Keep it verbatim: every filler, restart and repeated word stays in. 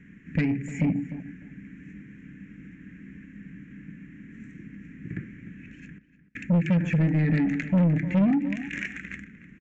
pezzi. Vi faccio vedere l'ultimo.